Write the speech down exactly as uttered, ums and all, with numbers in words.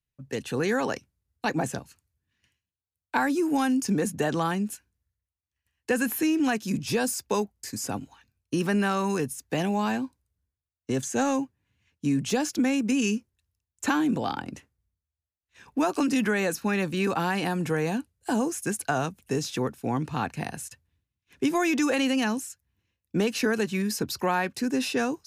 habitually early, like myself. Are you one to miss deadlines? Does it seem like you just spoke to someone, even though it's been a while? If so, you just may be time blind. Welcome to Drea's Point of View. I am Drea, the hostess of this short-form podcast. Before you do anything else, make sure that you subscribe to this show